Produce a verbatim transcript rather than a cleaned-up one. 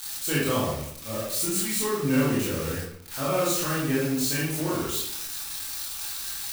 Say, Tom, uh, since we sort of know each other, how about us try and get in the same quarters?